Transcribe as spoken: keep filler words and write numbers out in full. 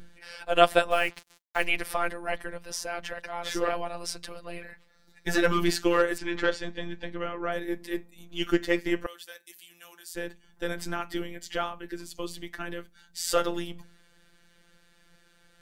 enough that like I need to find a record of this soundtrack. Honestly, sure. I want to listen to it later. Is it a movie score? It's an interesting thing to think about, right? It, it you could take the approach that if you notice it, then it's not doing its job because it's supposed to be kind of subtly